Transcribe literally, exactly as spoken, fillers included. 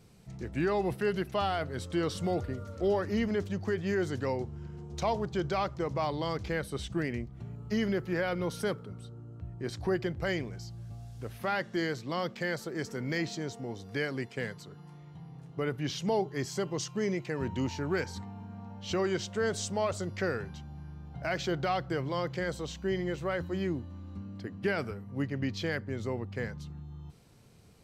If you're over fifty-five and still smoking, or even if you quit years ago, talk with your doctor about lung cancer screening, even if you have no symptoms. It's quick and painless. The fact is, lung cancer is the nation's most deadly cancer. But if you smoke, a simple screening can reduce your risk. Show your strength, smarts, and courage. Ask your doctor if lung cancer screening is right for you. Together, we can be champions over cancer.